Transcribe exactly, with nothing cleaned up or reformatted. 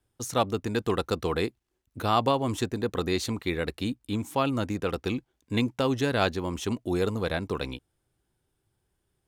സഹസ്രാബ്ദത്തിന്റെ തുടക്കത്തോടെ, ഖാബ വംശത്തിന്റെ പ്രദേശം കീഴടക്കി ഇംഫാൽ നദീതടത്തിൽ നിംഗ്തൗജ രാജവംശം ഉയർന്നുവരാൻ തുടങ്ങി.